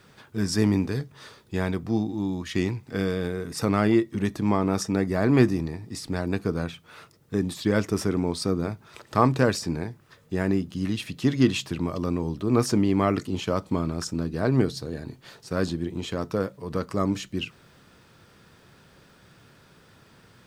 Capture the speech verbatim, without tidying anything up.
e, zeminde. Yani bu şeyin e, sanayi üretim manasına gelmediğini, ismi her ne kadar endüstriyel tasarım olsa da tam tersine yani geliş, fikir geliştirme alanı olduğu, nasıl mimarlık inşaat manasına gelmiyorsa, yani sadece bir inşaata odaklanmış bir